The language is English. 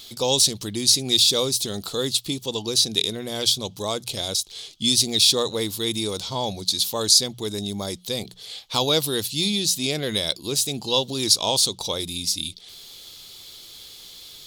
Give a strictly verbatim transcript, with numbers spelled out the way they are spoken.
My goals in producing this show is to encourage people to listen to international broadcasts using a shortwave radio at home, which is far simpler than you might think. However, if you use the internet, listening globally is also quite easy.